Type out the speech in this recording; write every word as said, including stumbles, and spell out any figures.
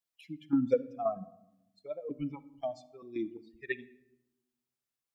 two turns at a time. So that opens up the possibility of just hitting